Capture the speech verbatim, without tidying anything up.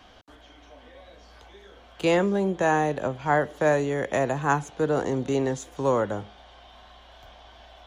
Gambling died of heart failure at a hospital in Venice, Florida.